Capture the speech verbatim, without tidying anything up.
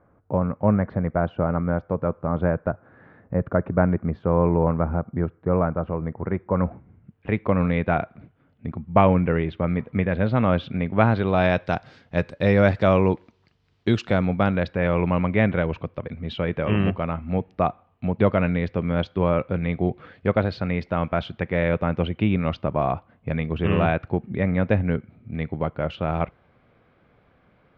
on onnekseni päässyt aina myös toteuttaa se, että, että kaikki bändit, missä on ollut, on vähän just jollain tasolla niin kuin rikkonut, rikkonut niitä niin kuin boundaries, vai mit, miten sen sanoisi, niin kuin vähän sillä lailla, että, että ei ole ehkä ollut, yksikään mun bändeistä ei ollut maailman genre-uskottavin, missä on itse ollut mm. mukana, mutta, mutta jokainen niistä on myös tuo, niin kuin, jokaisessa niistä on päässyt tekemään jotain tosi kiinnostavaa, ja niin kuin sillä lailla, mm. että kun jengi on tehnyt niin kuin vaikka jossain